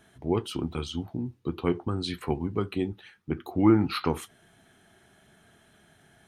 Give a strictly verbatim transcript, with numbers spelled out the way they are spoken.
Labor zu untersuchen, betäubt man sie vorübergehend mit Kohlenstoff.